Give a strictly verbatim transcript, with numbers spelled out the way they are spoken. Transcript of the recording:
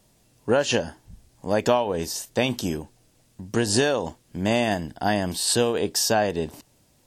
Russia, like always, thank you. Brazil, man, I am so excited.